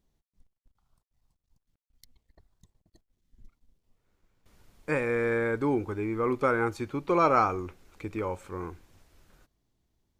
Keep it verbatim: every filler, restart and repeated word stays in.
E dunque, devi valutare innanzitutto la R A L che ti offrono.